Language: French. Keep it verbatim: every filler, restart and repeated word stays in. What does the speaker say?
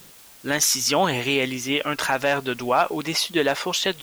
L'incision est réalisée un travers de doigt au-dessus de la fourchette